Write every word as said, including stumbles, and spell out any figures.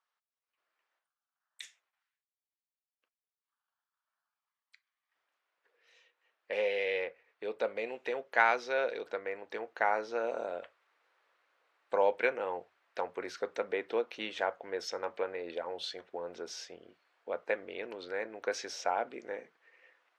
É, eu também não tenho casa, eu também não tenho casa própria, não. Então por isso que eu também estou aqui já começando a planejar uns cinco anos assim, ou até menos, né? Nunca se sabe, né?